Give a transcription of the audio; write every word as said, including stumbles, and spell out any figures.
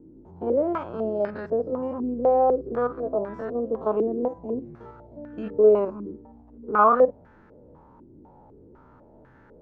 Era eh, hacer subir videos, creo que comencé con tutoriales, ¿sí? Y pues ahora